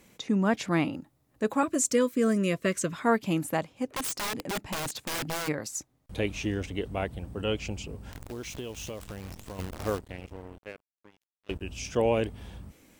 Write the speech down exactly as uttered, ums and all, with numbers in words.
too much rain. The crop is still feeling the effects of hurricanes that hit the state in the past five years. It takes years to get back into production, so we're still suffering from hurricanes where we have completely destroyed.